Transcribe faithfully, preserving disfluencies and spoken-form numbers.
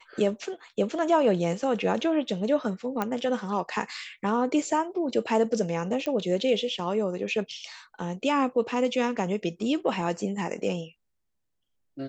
也不也不能叫有颜色，主要就是整个就很疯狂，但真的很好看。然后第三部就拍的不怎么样，但是我觉得这也是少有的，就是，嗯、呃，第二部拍的居然感觉比第一部还要精彩的电影。嗯，